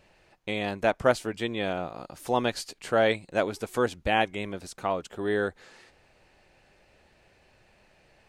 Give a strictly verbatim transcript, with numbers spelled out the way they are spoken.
And that pressed Virginia, uh, flummoxed Trey. That was the first bad game of his college career.